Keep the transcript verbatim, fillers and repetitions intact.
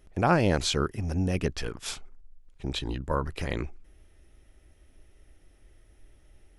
And I answer in the negative," continued Barbicane.